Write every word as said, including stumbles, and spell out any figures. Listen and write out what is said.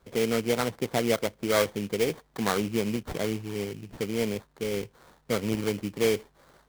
que nos llegan es que se había reactivado ese interés, como habéis bien dicho, habéis dicho bien, es que dos mil veintitrés